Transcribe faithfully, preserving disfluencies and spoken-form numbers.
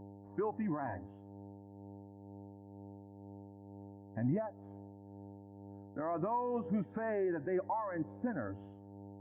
filthy rags. And yet, there are those who say that they aren't sinners,